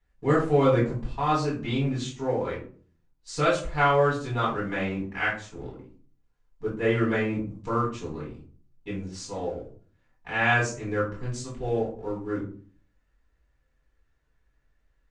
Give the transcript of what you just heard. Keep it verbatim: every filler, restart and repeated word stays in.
Wherefore, the composite being destroyed, such powers do not remain actually, but they remain virtually in the soul, as in their principle or root.